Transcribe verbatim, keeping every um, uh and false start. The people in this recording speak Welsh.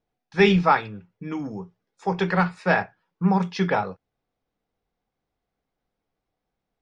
Ddeufaen, nhw, ffotograffau, Mhortiwgal.